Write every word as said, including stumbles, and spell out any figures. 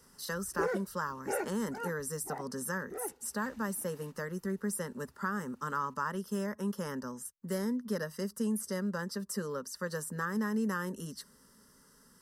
show-stopping flowers, and irresistible desserts. Start by saving thirty-three percent with Prime on all body care and candles. Then get a fifteen-stem bunch of tulips for just nine ninety-nine each.